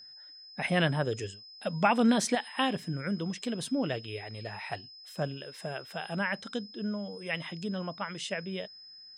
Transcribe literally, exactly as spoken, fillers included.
أحيانا هذا جزء. بعض الناس لا عارف إنه عنده مشكلة بس مو لاقي يعني لها حل. فال... ف... فأنا أعتقد إنه يعني حقين المطاعم الشعبية